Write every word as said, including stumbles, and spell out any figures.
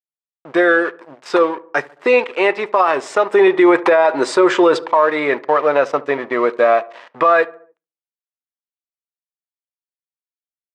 There, so I think Antifa has something to do with that, and the Socialist Party in Portland has something to do with that. But